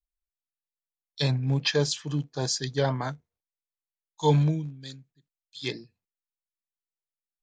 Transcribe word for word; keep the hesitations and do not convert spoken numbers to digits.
En muchas frutas se llama comúnmente piel.